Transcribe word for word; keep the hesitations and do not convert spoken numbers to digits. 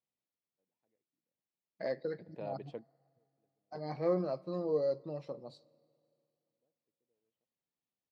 فدي حاجة أكيدة يعني. آآ كده، كده أنت بتشج أنا أهلاوي من ألفين واتناشر مثلًا. بس كده يا باشا.